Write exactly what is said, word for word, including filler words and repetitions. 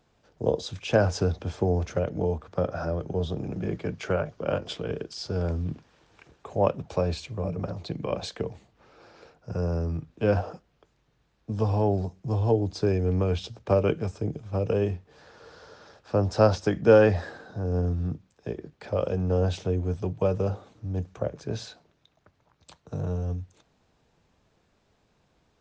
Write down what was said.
Lots of chatter before Track Walk about how it wasn't going to be a good track, but actually it's um, quite the place to ride a mountain bicycle. Um, yeah, the whole the whole team and most of the paddock, I think, have had a fantastic day. Um, it cut in nicely with the weather mid-practice. Um,